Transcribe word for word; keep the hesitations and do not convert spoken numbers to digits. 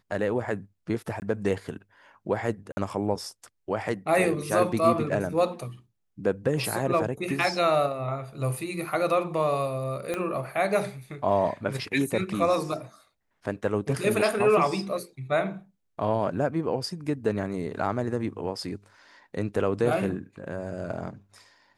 الاقي واحد بيفتح الباب داخل، واحد انا خلصت، واحد ايوه مش عارف بالظبط، اه بيجيب القلم. بتوتر. مببقاش خصوصا عارف لو في حاجة، اركز. لو في حاجة ضاربة ايرور او حاجة اه مفيش اي بتحس انت خلاص تركيز. بقى. فانت لو وتلاقيه داخل في مش الاخر ايرور حافظ. عبيط اصلا، فاهم؟ اه لا بيبقى بسيط جدا، يعني العملي ده بيبقى بسيط. انت لو ايوه. داخل آه